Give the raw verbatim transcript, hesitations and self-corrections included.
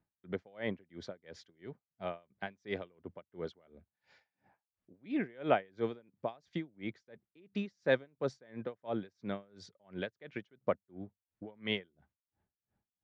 before I introduce our guest to you um, and say hello to Pattu as well. We realized over the past few weeks that eighty-seven percent of our listeners on Let's Get Rich with Pattu were male.